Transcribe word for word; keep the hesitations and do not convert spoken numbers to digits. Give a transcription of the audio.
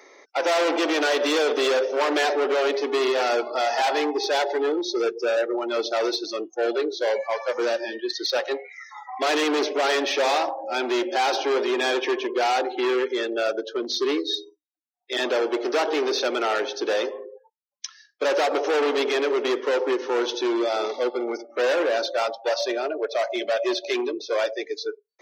I thought I would give you an idea of the uh, format we're going to be uh, uh, having this afternoon so that uh, everyone knows how this is unfolding. So I'll, I'll cover that in just a second. My name is Brian Shaw. I'm the pastor of the United Church of God here in uh, the Twin Cities, and I will be conducting the seminars today. But I thought before we begin, it would be appropriate for us to uh, open with prayer, to ask God's blessing on it. We're talking about His kingdom, so I think it's a